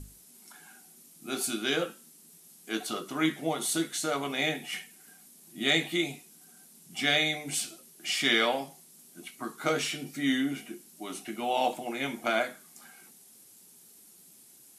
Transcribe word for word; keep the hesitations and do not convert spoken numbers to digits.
This is it. It's a three point six seven inch Yankee James shell. It's percussion fused, was to go off on impact.